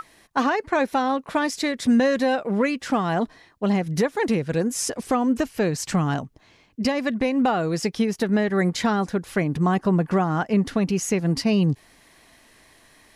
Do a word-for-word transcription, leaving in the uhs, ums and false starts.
A high-profile Christchurch murder retrial will have different evidence from the first trial. David Benbow is accused of murdering childhood friend Michael McGrath in twenty seventeen.